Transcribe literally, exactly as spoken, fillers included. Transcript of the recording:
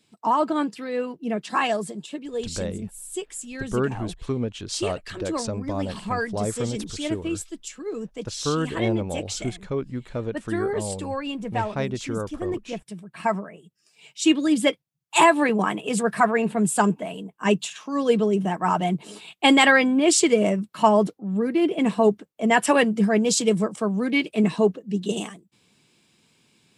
all gone through, you know, trials and tribulations. And six years the bird ago, whose plumage is sought to deck some really bonnet can fly decision. from its pursuer. She had to face the truth that the furred she had animal an addiction. whose coat you covet but for your own. But through her story and development, she was given approach. the gift of recovery. She believes that everyone is recovering from something. I truly believe that, Robin. And that her initiative called Rooted in Hope, and that's how her initiative for Rooted in Hope began.